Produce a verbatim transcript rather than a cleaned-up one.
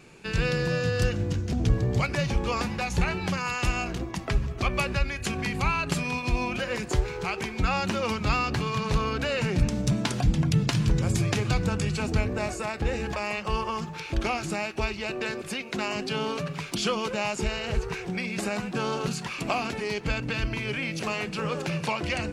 One day you go understand, man. Papa don't need to be far too late. I be no, no, no good. I see a lot of disrespect as I day my own. Cause I quiet and think na joke. Shoulders, head, knees and toes. All day pepe me reach my throat. Forget